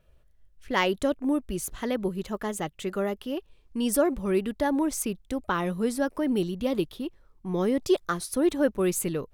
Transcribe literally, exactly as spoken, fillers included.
ফ্লাইটত মোৰ পিছফালে বহি থকা যাত্ৰীগৰাকীয়ে নিজৰ ভৰি দুটা মোৰ ছীটটো পাৰ হৈ যোৱাকৈ মেলি দিয়া দেখি মই অতি আচৰিত হৈ পৰিছিলোঁ।